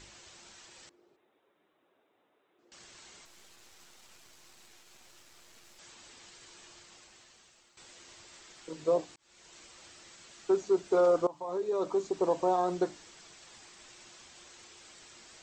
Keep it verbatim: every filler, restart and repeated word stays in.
بالظبط. قصة الرفاهية قصة الرفاهية عندك